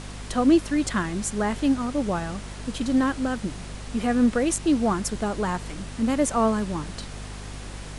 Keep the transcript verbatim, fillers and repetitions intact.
told me three times, laughing all the while, that you did not love me. You have embraced me once without laughing, and that is all I want.